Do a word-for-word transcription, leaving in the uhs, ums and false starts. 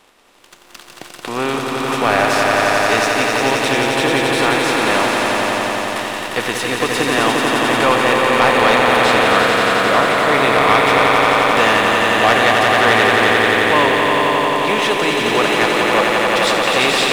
Blue class is equal to two equal signs to nil. If it's equal to nil, then go ahead. By the way, actually, we already created an object. Then why do you have to create it? Well, usually you wouldn't have to, but just in case